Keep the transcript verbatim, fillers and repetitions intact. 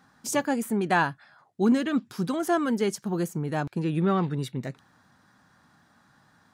시작하겠습니다. 오늘은 부동산 문제 짚어보겠습니다. 굉장히 유명한 분이십니다.